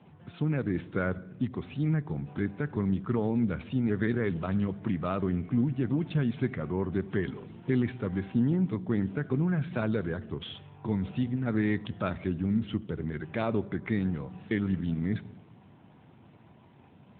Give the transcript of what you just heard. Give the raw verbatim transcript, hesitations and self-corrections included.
Zona de estar y cocina completa con microondas y nevera. El baño privado incluye ducha y secador de pelo. El establecimiento cuenta con una sala de actos, consigna de equipaje y un supermercado pequeño. El living es